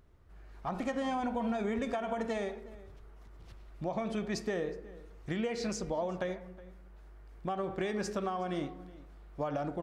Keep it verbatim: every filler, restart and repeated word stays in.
అంతకితం ఏమనుకుంటున్నా, వీళ్ళు కనపడితే మొహం చూపిస్తే రిలేషన్స్ బాగుంటాయి, మనం ప్రేమిస్తున్నామని వాళ్ళు అనుకుంటారు.